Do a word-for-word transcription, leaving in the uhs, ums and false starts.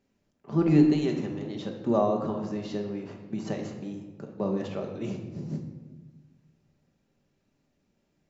Who do you think you can manage a two hour conversation with besides me while we're struggling